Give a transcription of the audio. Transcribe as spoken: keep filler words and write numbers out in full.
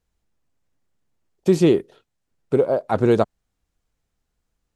Sí, sí, pero, eh, ah, pero